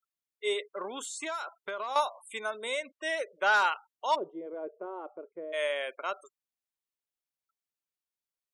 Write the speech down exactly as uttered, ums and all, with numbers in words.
e Russia, però finalmente da oggi in realtà, perché tra l'altro